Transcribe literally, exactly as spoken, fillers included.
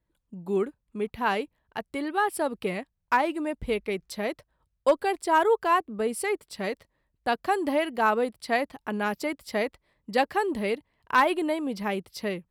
गुड़, मिठाई आ तिलबा सबकेँ आगिमे फेकैत छथि, ओकर चारूकात बैसैत छथि, तखन धरि गाबैत छथि आ नचैत छथि जखन धरि आगि नहि मिझाइत छै।